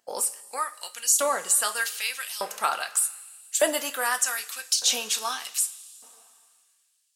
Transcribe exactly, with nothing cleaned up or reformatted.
or open a store to sell their favorite health products. Trinity grads are equipped to change lives.